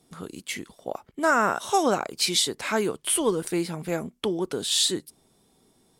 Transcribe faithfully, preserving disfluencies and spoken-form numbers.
何一句话。那后来其实他有做了非常非常多的事，